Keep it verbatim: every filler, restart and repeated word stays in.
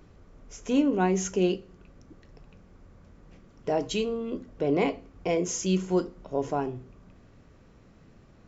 Steamed Rice Cake Daging Penyet and Seafood Hor Fun